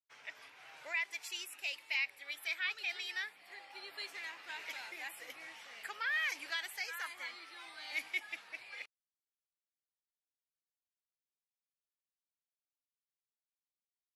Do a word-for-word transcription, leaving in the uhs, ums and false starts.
We're at the Cheesecake Factory. Say hi, Kaylina. Can you please turn off crop top? That's embarrassing. Come on, you gotta say hi, something. How you doing?